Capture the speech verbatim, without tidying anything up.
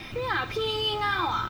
เนี่ยพี่งี่เง่าอ่ะ